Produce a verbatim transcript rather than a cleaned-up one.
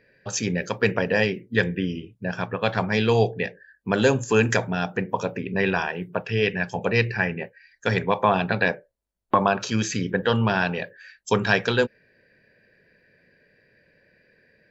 วัคซีนเนี่ยก็เป็นไปได้อย่างดีนะครับแล้วก็ทำให้โลกเนี่ยมันเริ่มฟื้นกลับมาเป็นปกติในหลายประเทศนะของประเทศไทยเนี่ยก็เห็นว่าประมาณตั้งแต่ประมาณ คิว โฟร์ เป็นต้นมาเนี่ยคนไทยก็เริ่ม